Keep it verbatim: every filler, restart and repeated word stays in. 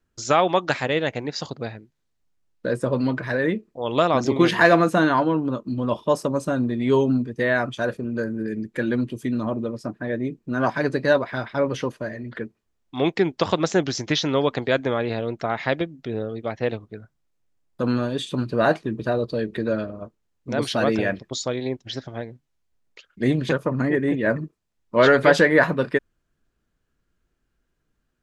وزعوا مج حراري، انا كان نفسي اخد واحد. عايز تاخد مج حراري؟ والله ما العظيم ادوكوش حاجة مثلا يا عمر من- ملخصة مثلا لليوم بتاع مش عارف اللي اللي اتكلمتوا فيه النهاردة مثلا حاجة دي؟ إن أنا لو حاجة زي كده بح- حابب أشوفها يعني كده. ممكن تاخد مثلا البرزنتيشن اللي هو كان بيقدم عليها، لو انت حابب آه، يبعتها لك وكده. طب ما قشطة، ما تبعت لي البتاع ده طيب كده لا مش نبص عليه هبعتها، انت يعني. تبص عليه ليه؟ انت مش هتفهم حاجه. ليه مش هفهم حاجة ليه يا عم؟ هو أنا ما عشان كده. ينفعش أجي أحضر كده؟